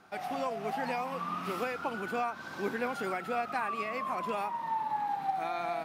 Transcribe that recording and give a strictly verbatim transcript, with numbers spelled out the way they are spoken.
出动五十辆指挥泵浦车、五十辆水管车、大列 A 炮车，呃，